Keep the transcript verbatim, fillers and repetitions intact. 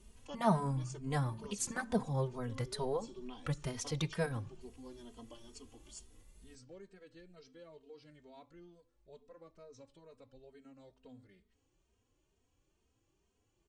No, no, it's not the whole world at all, protested the girl. Изборите веќе еднаш беа одложени во април од првата за втората половина на октомври.